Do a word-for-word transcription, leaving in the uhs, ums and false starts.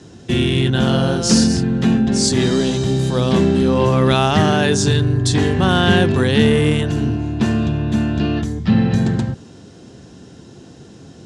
Venus, searing from your eyes into my brain.